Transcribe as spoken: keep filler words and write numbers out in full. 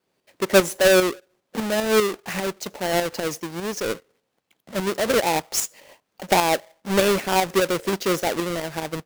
because they know how to prioritize the user. And the other apps that may have the other features that we now have in